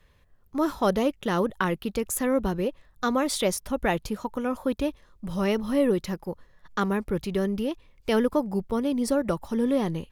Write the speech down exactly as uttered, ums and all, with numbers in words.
মই সদায় ক্লাউড আৰ্কিটেকচাৰৰ বাবে আমাৰ শ্ৰেষ্ঠ প্ৰাৰ্থীসকলৰ সৈতে ভয়ে ভয়ে ৰৈ থাকোঁ। আমাৰ প্ৰতিদ্বন্দ্বীয়ে তেওঁলোকক গোপনে নিজৰ দখললৈ আনে।